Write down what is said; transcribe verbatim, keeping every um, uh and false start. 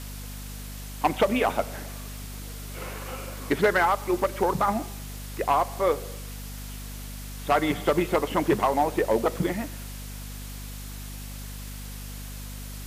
हम सभी आहत हैं। इसलिए मैं आपके ऊपर छोड़ता हूं कि आप सारी सभी सदस्यों की भावनाओं से अवगत हुए हैं।